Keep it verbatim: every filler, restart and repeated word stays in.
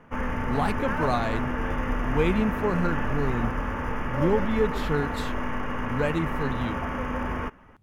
like a bride waiting for her groom, will be a church ready for you.